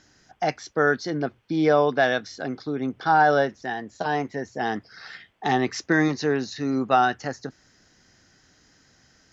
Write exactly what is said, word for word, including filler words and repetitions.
experts in the field that have, including pilots and scientists and and experiencers who've uh, testified